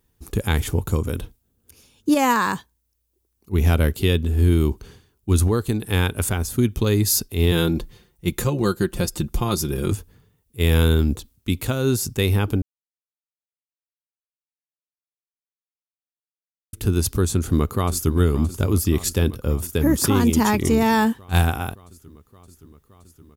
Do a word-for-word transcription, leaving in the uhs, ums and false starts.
to actual COVID. Yeah. We had our kid who was working at a fast food place, and a coworker tested positive, and because they happened to this person from across the room, that was the extent of them Her seeing contact, each other. Yeah. Uh,